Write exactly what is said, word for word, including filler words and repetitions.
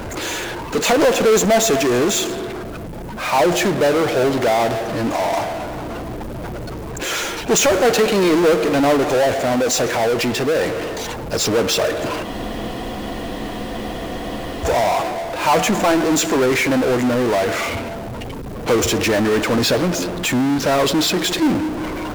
The title of today's message is How to Better Hold God in Awe. We'll start by taking a look at an article I found at Psychology Today. That's the website. Awe, How to Find Inspiration in Ordinary Life. Posted January twenty-seventh, two thousand sixteen.